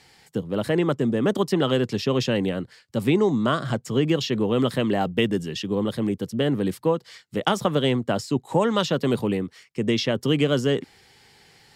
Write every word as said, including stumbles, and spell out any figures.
ולכן אם אתם באמת רוצים לרדת לשורש העניין, תבינו מה הטריגר שגורם לכם לאבד את זה, שגורם לכם להתעצבן ולפקות, ואז חברים, תעשו כל מה שאתם יכולים, כדי שהטריגר הזה